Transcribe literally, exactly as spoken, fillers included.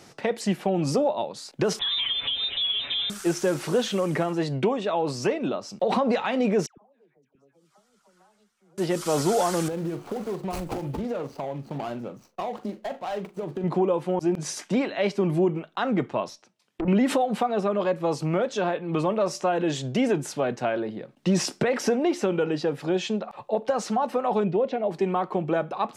Pepsi-Phone so aus. Das ist erfrischend und kann sich durchaus sehen lassen. Auch haben wir einiges sich etwa so an, und wenn wir Fotos machen, kommt dieser Sound zum Einsatz. Auch die App-Icons auf dem Cola-Phone sind stilecht und wurden angepasst. Im Lieferumfang ist auch noch etwas Merch erhalten, besonders stylisch diese zwei Teile hier. Die Specs sind nicht sonderlich erfrischend. Ob das Smartphone auch in Deutschland auf den Markt kommt, bleibt ab.